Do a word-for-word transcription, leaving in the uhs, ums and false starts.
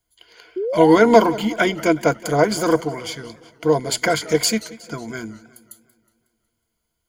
El govern marroquí ha intentat treballs de repoblació, però amb escàs èxit de moment.